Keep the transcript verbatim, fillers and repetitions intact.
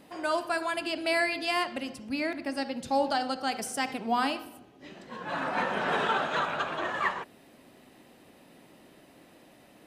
I don't know if I want to get married yet, but it's weird because I've been told I look like a second wife.